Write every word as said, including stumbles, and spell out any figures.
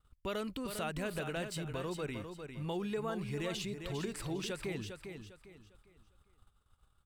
परंतु साध्या दगडाची बरोबरी मौल्यवान हिऱ्याशी थोडीच होऊ शकेल.